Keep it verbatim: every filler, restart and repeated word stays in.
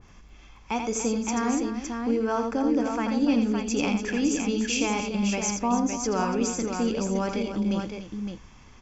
At the same time, we welcome the funny and witty entries being shared in response to our recently awarded image.